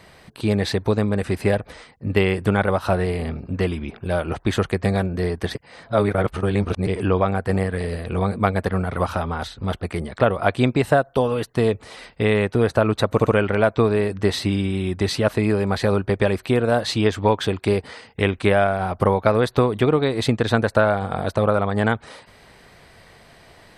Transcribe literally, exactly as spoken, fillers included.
quienes se pueden beneficiar de, de una rebaja de, del I B I. La, los pisos que tengan de tres lo van a tener eh, lo van, van a tener una rebaja más, más pequeña. Claro, aquí empieza todo este eh, toda esta lucha por, por el relato de, de si de si ha cedido demasiado el P P a la izquierda, si es Vox el que el que ha provocado esto. Yo creo que es interesante hasta, hasta hora de la mañana